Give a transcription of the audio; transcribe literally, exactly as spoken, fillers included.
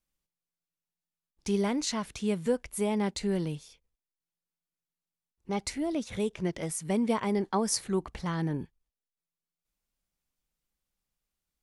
Die Landschaft hier wirkt sehr natürlich. Natürlich regnet es, wenn wir einen Ausflug planen.